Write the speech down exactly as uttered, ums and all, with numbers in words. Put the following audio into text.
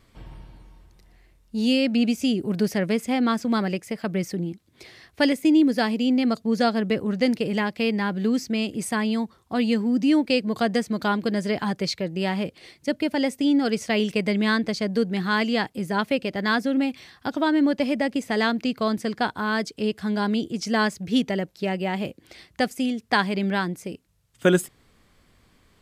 ये BBC Urdu service है। मासूमा मलिक से खबरें सुनिए। फ़लस्तीनी मुजाहिरीन ने मकबूजा ग़र्ब उर्दन के इलाके नाबलूस में ईसाइयों और यहूदियों के एक मुक़द्दस मुकाम को नज़र आतिश कर दिया है, जबकि फ़लस्तीन और इसराइल के दरमियान तशद्दुद में हाल या इजाफे के तनाजुर में अक़वाम मुत्तहिदा की सलामती कौंसिल का आज एक हंगामी इजलास भी तलब किया गया है। तफसील ताहिर इमरान से।